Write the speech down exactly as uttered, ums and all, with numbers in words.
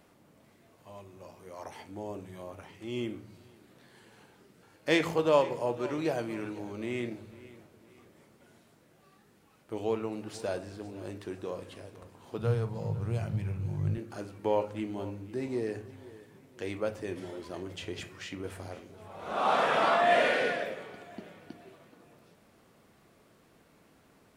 الله یا رحمان یا رحیم. ای خدا به آبروی امیرالمومنین، به قول اون دوست عزیزمون اینطوری دعا کرد، خدایا به آبروی امیرالمومنین از باقی مانده غیبت امام زمان چشم پوشی بفرما.